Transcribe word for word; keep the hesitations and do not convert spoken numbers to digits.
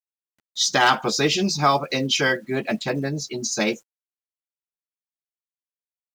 Staff positions help ensure good attendance in safe